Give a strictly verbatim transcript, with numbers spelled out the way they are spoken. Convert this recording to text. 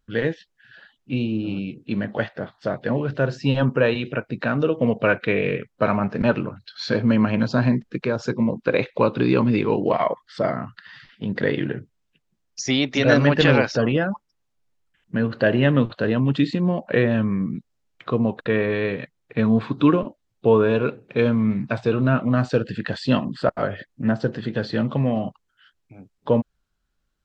inglés y, y me cuesta. O sea, tengo que estar siempre ahí practicándolo como para que, para mantenerlo. Entonces me imagino esa gente que hace como tres, cuatro idiomas y digo, wow, o sea, increíble. Sí, tienes Realmente mucha me razón. gustaría, me gustaría, me gustaría muchísimo em, como que en un futuro poder em, hacer una, una certificación, ¿sabes? Una certificación como